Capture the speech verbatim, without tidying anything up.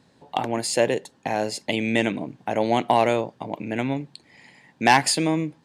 I want to set it as a minimum. I don't want auto, I want minimum. Maximum,